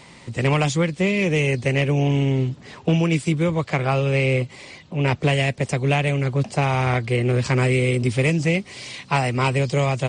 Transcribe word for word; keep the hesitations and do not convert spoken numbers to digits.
Tenemos la suerte de tener un, un municipio pues cargado de unas playas espectaculares, una costa que no deja a nadie indiferente, además de otros atractivos